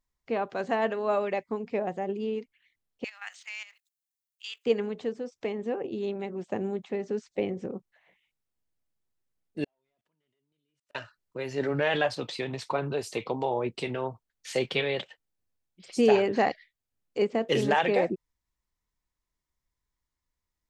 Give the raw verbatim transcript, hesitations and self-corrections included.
qué va a pasar o ahora con qué va a salir, qué va a hacer. Y tiene mucho suspenso y me gustan mucho de suspenso. Ah, puede ser una de las opciones cuando esté como hoy que no sé qué ver. Sí, Está, esa, esa es tienes que ver. larga,